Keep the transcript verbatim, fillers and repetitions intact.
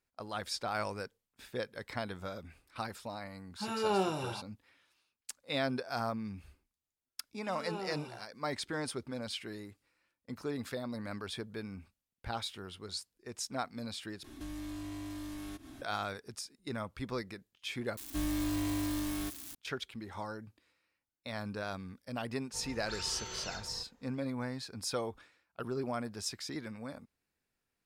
a lifestyle that fit a kind of a high-flying, successful person. And, um, you know, and, and my experience with ministry, including family members who had been pastors, was it's not ministry. It's, uh, it's you know, people that get chewed up. Church can be hard. And um, and I didn't see that as success in many ways. And so I really wanted to succeed and win.